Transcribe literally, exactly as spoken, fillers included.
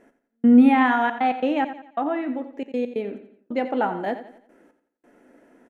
Nja, nej, jag har ju bott i bodde jag på landet.